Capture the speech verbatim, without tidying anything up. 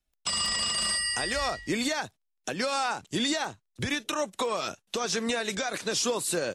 Алло, Илья! Алло, Илья! Бери трубку! Тоже мне олигарх нашелся!